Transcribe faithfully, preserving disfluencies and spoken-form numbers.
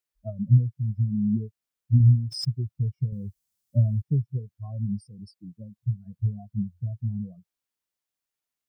um, emotional journey with these more superficial, uh, first world problems, so to speak, like can I pay off in the death monologue.